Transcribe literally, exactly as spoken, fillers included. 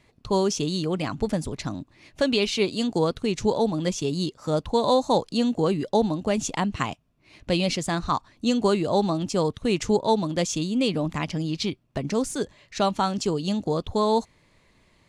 脱欧协议由两部分组成，分别是英国退出欧盟的协议和脱欧后英国与欧盟关系安排。本月十三号，英国与欧盟就退出欧盟的协议内容达成一致。本周四，双方就英国脱欧